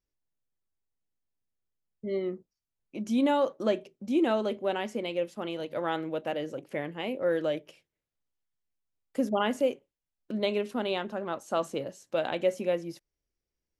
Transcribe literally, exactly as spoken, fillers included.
Hmm. Do you know like do you know like when I say negative twenty like around what that is like Fahrenheit or like because when I say negative twenty I'm talking about Celsius, but I guess you guys use